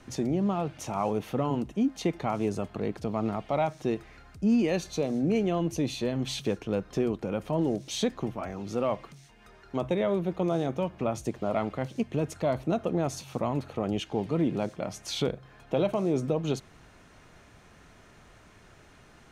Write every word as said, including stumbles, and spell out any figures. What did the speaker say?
Niemal cały front i ciekawie zaprojektowane aparaty i jeszcze mieniący się w świetle tył telefonu przykuwają wzrok. Materiały wykonania to plastik na ramkach i pleckach, natomiast front chroni szkło Gorilla Glass trzy. Telefon jest dobrze